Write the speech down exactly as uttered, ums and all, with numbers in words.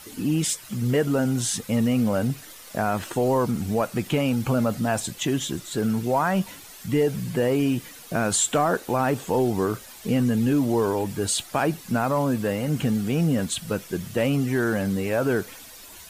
East Midlands in England uh, for what became Plymouth, Massachusetts. And why did they uh, start life over in the New World, despite not only the inconvenience, but the danger and the other